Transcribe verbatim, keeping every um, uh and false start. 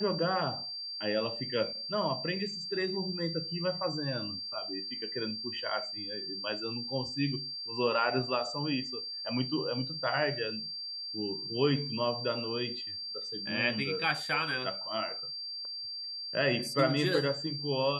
jogar. Aí ela fica, não, aprende esses três movimentos aqui e vai fazendo, sabe? Fica querendo puxar, assim, mas eu não consigo. Os horários lá são isso. É muito, é muito tarde, é oito, nove da noite da segunda. É, tem que encaixar, né? Da quarta. É, isso, pra mim, dia... acordar cinco horas